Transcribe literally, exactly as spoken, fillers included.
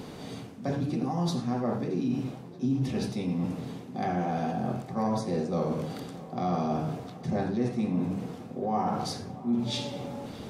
But we can also have a very interesting uh, process of uh, translating words which